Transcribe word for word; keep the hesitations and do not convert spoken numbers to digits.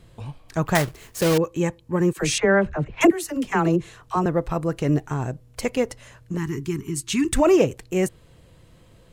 Okay, so, yep, running for sheriff of Henderson County on the Republican uh, ticket. And that, again, is June twenty-eighth is